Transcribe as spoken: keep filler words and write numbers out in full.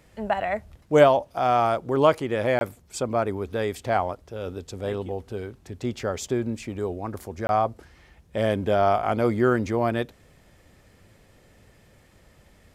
and better? Well, uh, we're lucky to have somebody with Dave's talent uh, that's available to, to teach our students. You do a wonderful job, and uh, I know you're enjoying it.